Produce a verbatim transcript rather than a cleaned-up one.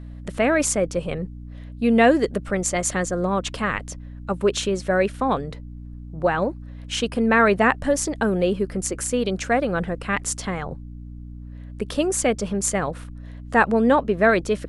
The fairy said to him, "You know that the princess has a large cat, of which she is very fond. Well, she can marry that person only who can succeed in treading on her cat's tail." The king said to himself, "That will not be very difficult."